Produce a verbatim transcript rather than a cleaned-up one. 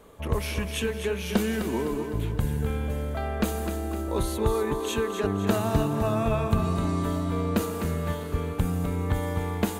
Trošit će ga život, osvojit će ga dan.